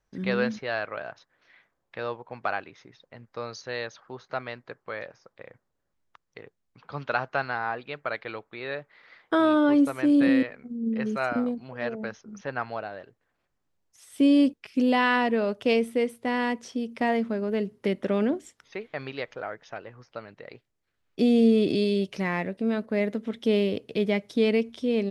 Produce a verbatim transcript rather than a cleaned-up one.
quedó en Ujú. silla de ruedas, quedó con parálisis. Entonces, justamente, pues, eh, eh, contratan a alguien para que lo cuide y Ay, sí, justamente sí esa me mujer, acuerdo. pues, se enamora de él. Sí, claro, que es esta chica de Juego del, de Tronos. Sí, Emilia Clarke sale justamente ahí. Y, y claro que me acuerdo porque ella quiere que